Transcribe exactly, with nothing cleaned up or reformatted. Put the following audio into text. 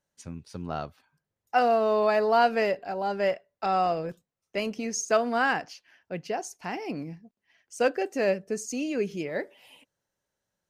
some some love. Oh, I love it. I love it. Oh, thank you so much. Oh, Jess Pang. So good to, to see you here.